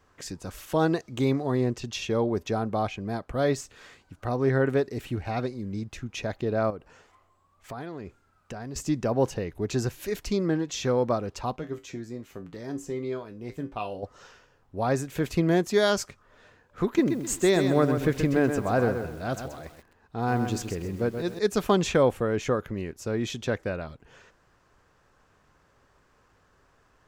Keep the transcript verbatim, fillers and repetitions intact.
It's a fun game-oriented show with John Bosch and Matt Price. You've probably heard of it. If you haven't, you need to check it out. Finally, Dynasty Double Take, which is a fifteen-minute show about a topic of choosing from Dan Sanio and Nathan Powell. Why is it fifteen minutes, you ask? Who can, can stand, stand more than fifteen, fifteen minutes of either of them? That's why. I'm, I'm just, just kidding, kidding, but it, it's a fun show for a short commute, so you should check that out.